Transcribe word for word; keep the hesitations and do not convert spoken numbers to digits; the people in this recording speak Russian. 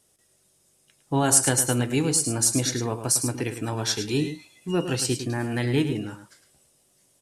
Ласка остановилась, насмешливо посмотрев на лошадей и вопросительно на Левина.